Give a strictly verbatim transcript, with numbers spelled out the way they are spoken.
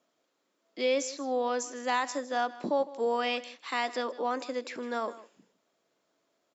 This was that the poor boy had wanted to know.